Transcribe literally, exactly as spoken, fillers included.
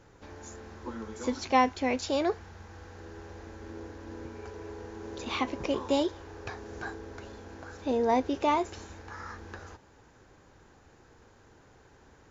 subscribe to our channel. So have a great day. I love you guys.